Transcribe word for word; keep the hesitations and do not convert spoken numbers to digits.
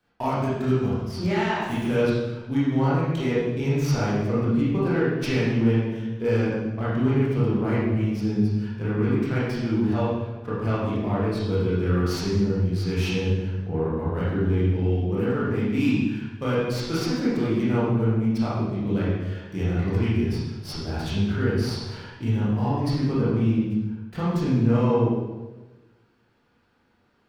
are the good ones. Yes. Because we want to get insight from the people that are genuine, that are doing it for the right reasons, that are really trying to help propel the artist, whether they're a singer, musician, or a record label, whatever it may be. But specifically, you know, when we talk with people like Diana Rodriguez, Sebastian Chris, you know, all these people that we come to know